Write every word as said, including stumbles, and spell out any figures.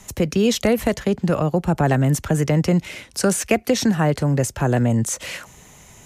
S P D stellvertretende Europaparlamentspräsidentin zur skeptischen Haltung des Parlaments.